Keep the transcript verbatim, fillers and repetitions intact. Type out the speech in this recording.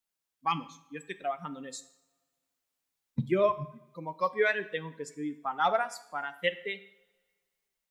Vamos, yo estoy trabajando en eso. Yo, como copywriter, tengo que escribir palabras para hacerte